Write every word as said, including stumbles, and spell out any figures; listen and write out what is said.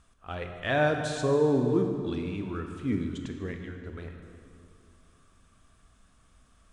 I absolutely refuse to grant your demand.